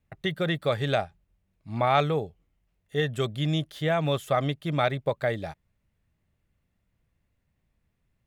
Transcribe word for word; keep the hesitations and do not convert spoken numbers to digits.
ପାଟିକରି କହିଲା, ମାଆଲୋ, ଏ ଯୋଗିନୀଖିଆ ମୋ ସ୍ୱାମୀକି ମାରି ପକାଇଲା ।